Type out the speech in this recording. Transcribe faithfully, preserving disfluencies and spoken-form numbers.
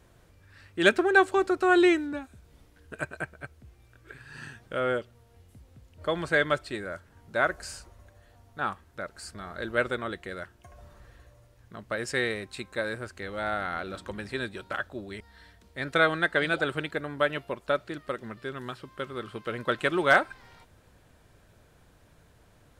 Y le tomé una foto toda linda. A ver. ¿Cómo se ve más chida? ¿Darks? No, Darks, no. El verde no le queda. No, parece chica de esas que va a las convenciones de otaku, güey. Entra a una cabina telefónica en un baño portátil para convertirse en el más super del super. ¿En cualquier lugar?